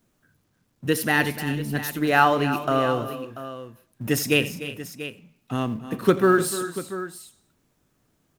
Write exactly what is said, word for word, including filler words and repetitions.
this Magic team. That's the reality of this game. Um, the Clippers